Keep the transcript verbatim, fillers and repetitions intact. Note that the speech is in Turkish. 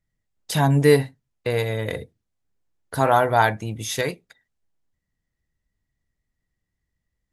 Kendi e, karar verdiği bir şey.